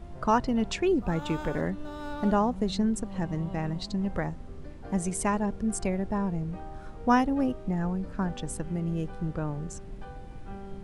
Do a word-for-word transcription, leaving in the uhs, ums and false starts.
caught in a tree by Jupiter, and all visions of heaven vanished in a breath, as he sat up and stared about him, wide awake now and conscious of many aching bones.